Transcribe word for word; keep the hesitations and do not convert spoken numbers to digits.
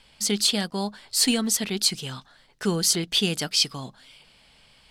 옷을 취하고 수염서를 죽여 그 옷을 피에 적시고